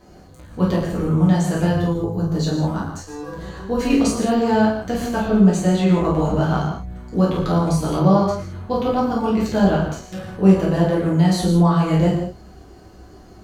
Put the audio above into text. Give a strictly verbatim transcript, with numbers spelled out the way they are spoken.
وتكثر المناسبات والتجمعات. وفي أستراليا تفتح المساجد أبوابها وتقام الصلوات وتنظم الإفطارات ويتبادل الناس المعايدات